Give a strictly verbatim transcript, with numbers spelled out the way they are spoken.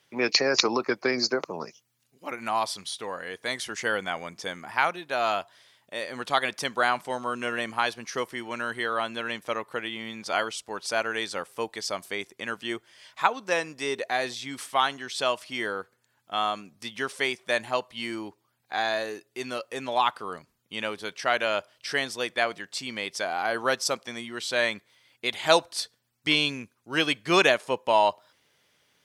give me a chance to look at things differently. What an awesome story. Thanks for sharing that one, Tim. How did, uh, and we're talking to Tim Brown, former Notre Dame Heisman Trophy winner here on Notre Dame Federal Credit Union's Irish Sports Saturdays, our Focus on Faith interview. How then did, as you find yourself here, um, did your faith then help you as, in the in the locker room, you know, to try to translate that with your teammates? I read something that you were saying, it helped being really good at football.